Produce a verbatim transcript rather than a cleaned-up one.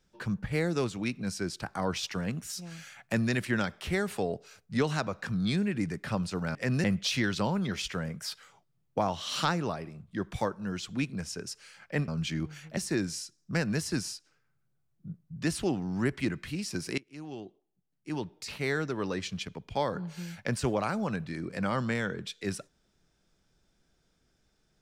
compare those weaknesses to our strengths. Yeah. And then if you're not careful, you'll have a community that comes around and then cheers on your strengths while highlighting your partner's weaknesses. And around you, this is, man, this is, this will rip you to pieces. It, it will, it will tear the relationship apart. Mm-hmm. And so what I want to do in our marriage is